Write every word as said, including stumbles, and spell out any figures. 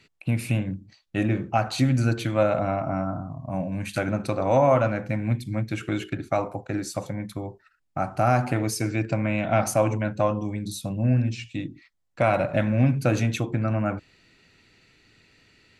que, enfim, ele ativa e desativa a, a, a- um Instagram toda hora, né? Tem muito, muitas coisas que ele fala porque ele sofre muito ataque. Aí você vê também a saúde mental do Whindersson Nunes, que, cara, é muita gente opinando na